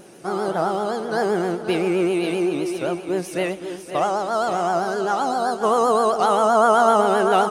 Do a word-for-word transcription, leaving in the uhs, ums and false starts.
सबसे पाला वो आला